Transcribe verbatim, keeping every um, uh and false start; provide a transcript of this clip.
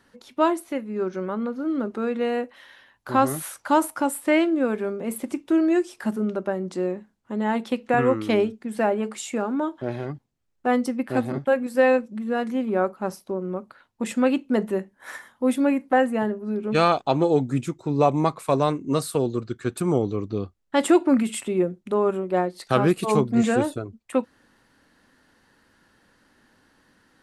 Kibar seviyorum, anladın mı? Böyle Hı hı. kas kas kas sevmiyorum. Estetik durmuyor ki kadında bence. Hani erkekler Hmm. okey, güzel yakışıyor ama Hı hı. bence bir Hı hı. kadında güzel güzel değil ya kaslı olmak. Hoşuma gitmedi. Hoşuma gitmez yani bu durum. Ya ama o gücü kullanmak falan nasıl olurdu? Kötü mü olurdu? Ha, çok mu güçlüyüm? Doğru, gerçi Tabii ki kaslı çok olunca güçlüsün. çok